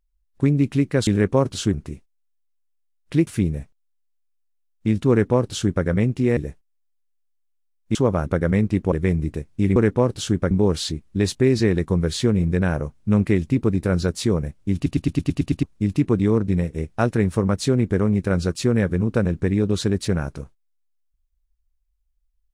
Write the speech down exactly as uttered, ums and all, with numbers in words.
Quindi clicca sul report su I M T. Clic fine. Il tuo report sui pagamenti è L. Il suo avanti pagamenti può le vendite, il report sui rimborsi, le spese e le conversioni in denaro, nonché il tipo di transazione, il, il tipo di ordine e altre informazioni per ogni transazione avvenuta nel periodo selezionato.